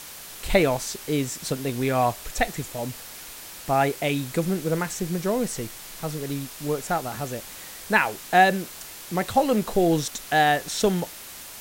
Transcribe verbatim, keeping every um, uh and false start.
chaos is something we are protected from by a government with a massive majority. Hasn't really worked out that, has it? Now, um, my column caused uh, some